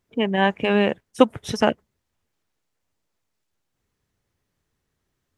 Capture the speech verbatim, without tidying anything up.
Que nada que ver. Sup- o sea,